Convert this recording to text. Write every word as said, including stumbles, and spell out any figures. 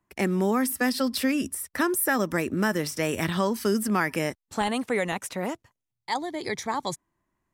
and more special treats. Come celebrate Mother's Day at Whole Foods Market. Planning for your next trip? Elevate your travel